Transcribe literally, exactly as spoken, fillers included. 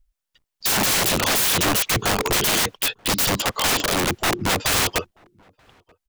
Sie wurden auch viele Stücke und direkt die zum Verkauf angebotene Ware.